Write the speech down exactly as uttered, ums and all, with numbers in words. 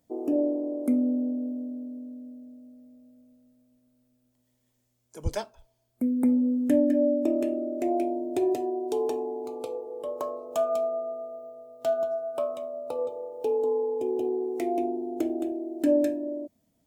Double tap.